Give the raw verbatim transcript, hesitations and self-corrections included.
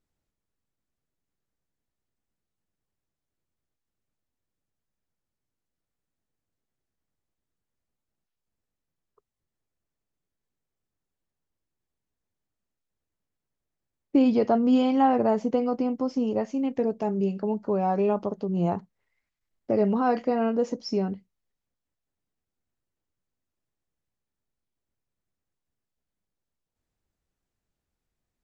Sí, yo también, la verdad, sí tengo tiempo sin ir al cine, pero también como que voy a darle la oportunidad. Esperemos a ver que no nos decepcione.